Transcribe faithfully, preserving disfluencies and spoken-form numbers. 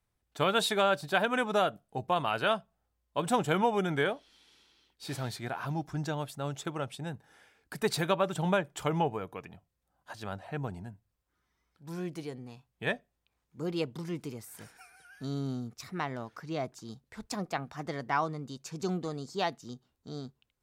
저 아저씨가 진짜 할머니보다 오빠 맞아? 엄청 젊어 보이는데요? 시상식에 아무 분장 없이 나온 최불암 씨는 그때 제가 봐도 정말 젊어 보였거든요. 하지만 할머니는 물 들였네. 예? 머리에 물을 들였어. 이 참말로 그래야지. 표창장 받으러 나오는데 저 정도는 해야지. 이